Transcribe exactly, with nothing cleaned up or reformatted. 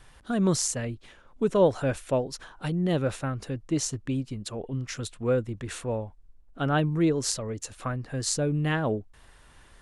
I must say, with all her faults, I never found her disobedient or untrustworthy before, and I'm real sorry to find her so now."